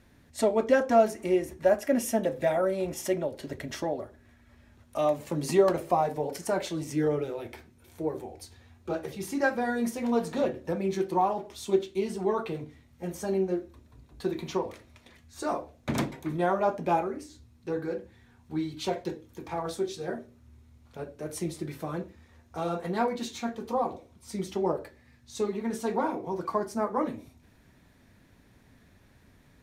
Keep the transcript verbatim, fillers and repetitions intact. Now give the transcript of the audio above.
So what that does is that's going to send a varying signal to the controller of from zero to five volts. It's actually zero to like four volts. But if you see that varying signal, that's good. That means your throttle switch is working and sending the to the controller. So we've narrowed out the batteries. They're good. We checked the, the power switch there. That, that seems to be fine. Um, and now we just checked the throttle. It seems to work. So you're going to say, wow, well, the cart's not running.